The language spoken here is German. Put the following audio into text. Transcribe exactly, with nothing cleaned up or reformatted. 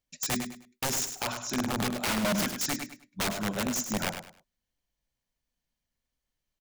bis achtzehnhunderteinundsiebzig war Florenz die Hauptstadt.